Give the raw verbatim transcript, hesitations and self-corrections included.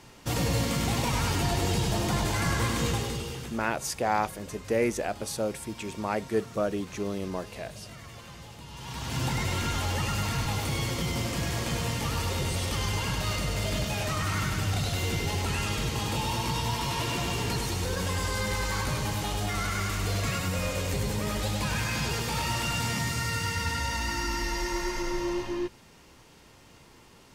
Matt Scaff, and today's episode features my good buddy Julian Marquez.